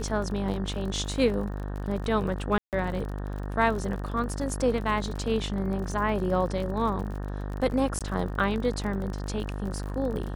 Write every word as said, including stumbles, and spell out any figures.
tells me I am changed too, and I don't much wonder at it, for I was in a constant state of agitation and anxiety all day long. But next time I am determined to take things coolly.